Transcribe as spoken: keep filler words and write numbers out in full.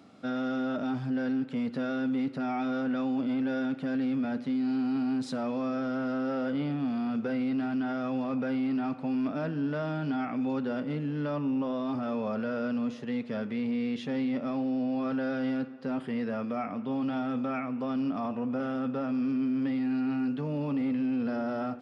أهل الكتاب تعالوا إلى كلمة سواء بيننا وبينكم ألا نعبد إلا الله ولا نشرك به شيئا ولا يتخذ بعضنا بعضا أربابا من دون الله